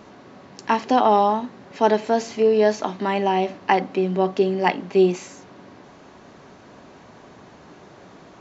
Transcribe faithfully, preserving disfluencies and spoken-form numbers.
after all for the first few years of my life I'd been walking like this